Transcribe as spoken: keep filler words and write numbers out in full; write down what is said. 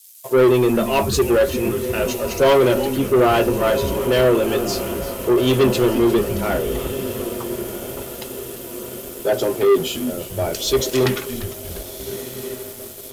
operating in the opposite direction are strong enough to keep the rise in prices with narrow limits, or even to remove it entirely. That's on page uh, five sixty.